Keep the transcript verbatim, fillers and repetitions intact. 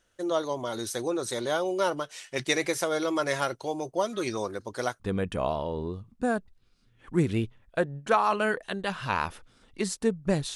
haciendo algo malo. Y segundo, si a él le dan un arma, él tiene que saberlo manejar cómo, cuándo y dónde, porque las... them at all. But really, a dollar and a half is the best